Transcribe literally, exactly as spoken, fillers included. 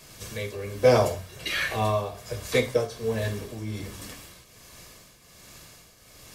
neighboring Bell. Uh, I think that's when we